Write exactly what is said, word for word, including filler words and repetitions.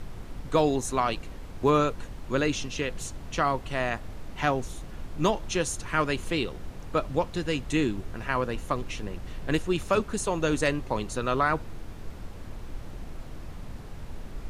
goals like work, relationships, childcare, health, not just how they feel, but what do they do and how are they functioning? And if we focus on those endpoints and allow